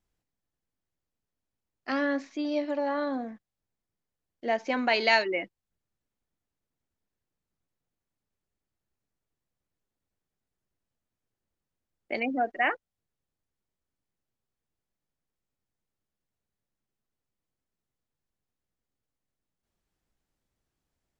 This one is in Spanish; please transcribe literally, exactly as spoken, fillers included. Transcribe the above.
Ah, sí, es verdad. La hacían bailable. ¿Tenés otra?